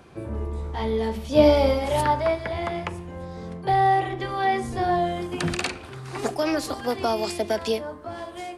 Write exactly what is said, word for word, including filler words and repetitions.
Alla fiera dell'Est per due soldi. Pourquoi ma soeur peut pas avoir ses papiers?